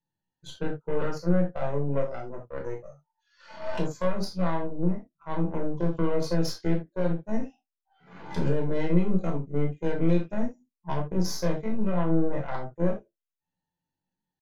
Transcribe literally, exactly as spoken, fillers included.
उसमें थोड़ा-सा ना टाइम लगाना पड़ेगा। तो फर्स्ट राउंड में हम उनको थोड़ा-सा स्किप करते हैं, रिमेनिंग कंप्लीट कर लेते हैं और फिर सेकंड राउंड में आकर